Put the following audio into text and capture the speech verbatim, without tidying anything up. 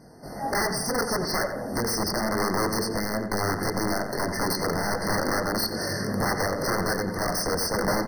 And citizenship. This is not a religious ban. There are really not countries where that happens, like a permitting process. So